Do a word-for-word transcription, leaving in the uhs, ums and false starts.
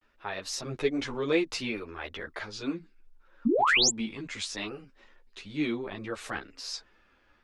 I have something to relate to you, my dear cousin, which will be interesting to you and your friends.